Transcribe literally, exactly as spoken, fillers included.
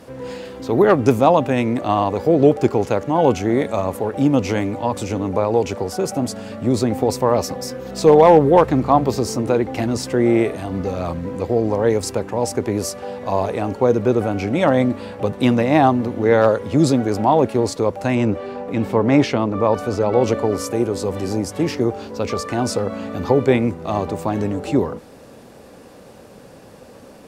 So we are developing uh, the whole optical technology uh, for imaging oxygen and biological systems using phosphorescence. So our work encompasses synthetic chemistry and um, the whole array of spectroscopies uh, and quite a bit of engineering, but in the end we are using these molecules to obtain information about physiological status of diseased tissue, such as cancer, and hoping uh, to find a new cure.